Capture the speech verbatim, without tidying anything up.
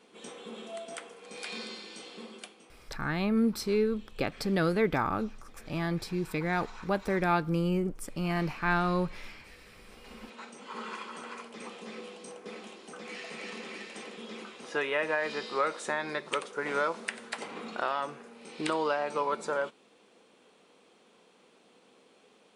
Time to get to know their dog and to figure out what their dog needs and how So yeah guys, it works and it works pretty well. Um, no lag or whatsoever.